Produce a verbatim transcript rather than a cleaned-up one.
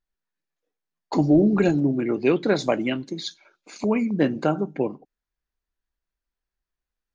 Como un gran número de otras variantes, fue inventado por